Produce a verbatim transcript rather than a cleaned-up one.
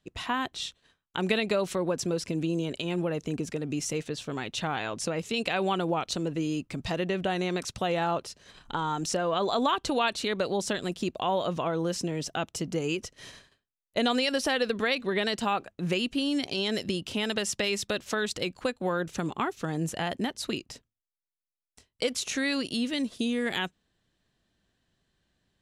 patch, I'm going to go for what's most convenient and what I think is going to be safest for my child. So I think I want to watch some of the competitive dynamics play out. Um, so a, a lot to watch here, but we'll certainly keep all of our listeners up to date. And on the other side of the break, we're going to talk vaping and the cannabis space. But first, a quick word from our friends at NetSuite. It's true, even here at